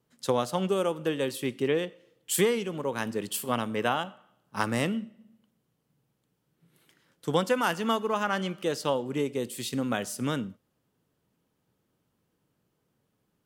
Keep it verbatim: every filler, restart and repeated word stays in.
저와 성도 여러분들 될 수 있기를 주의 이름으로 간절히 축원합니다. 아멘. 두 번째 마지막으로 하나님께서 우리에게 주시는 말씀은